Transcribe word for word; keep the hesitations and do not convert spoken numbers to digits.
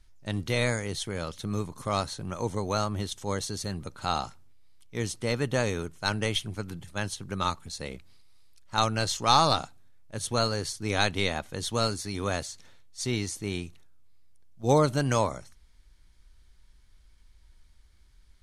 and dare Israel to move across and overwhelm his forces in Bekaa. Here's David Daoud, Foundation for the Defense of Democracy, how Nasrallah, as well as the I D F, as well as the U S, sees the War of the North.